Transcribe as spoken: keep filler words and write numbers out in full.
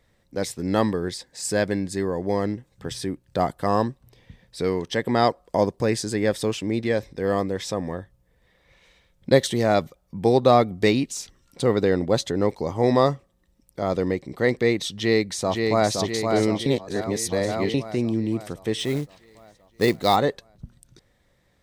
That's the numbers seven oh one pursuit dot com. So check them out. All the places that you have social media, they're on there somewhere. Next we have Bulldog Baits. It's over there in western Oklahoma. Uh, they're making crankbaits, jigs, soft jigs, plastic, spoons, anything you need for fishing, they've got it.